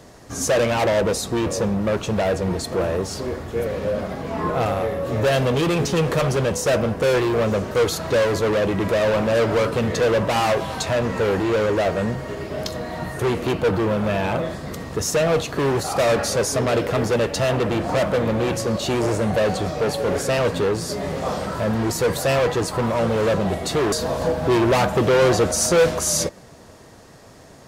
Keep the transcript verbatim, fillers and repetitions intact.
setting out all the suites and merchandising displays. Uh, then the kneading team comes in at seven thirty when the first doughs are ready to go, and they're working till about ten thirty or eleven. Three people doing that. The sandwich crew starts as somebody comes in at ten to be prepping the meats and cheeses and vegetables for the sandwiches. And we serve sandwiches from only eleven to two. We lock the doors at six.